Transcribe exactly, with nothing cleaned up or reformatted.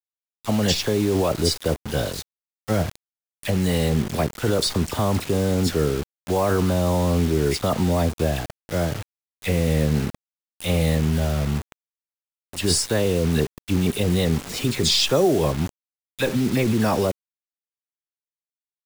I'm going to show you what this stuff does. Right. And then, like, put up some pumpkins or watermelons or something like that. Right. And, and, um, just saying that you need, and then he could show them, that maybe not let